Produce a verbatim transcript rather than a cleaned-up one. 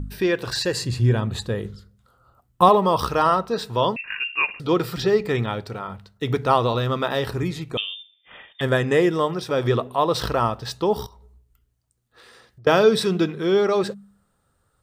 veertig sessies hieraan besteed. Allemaal gratis, want door de verzekering uiteraard. Ik betaalde alleen maar mijn eigen risico. En wij Nederlanders, wij willen alles gratis, toch? Duizenden euro's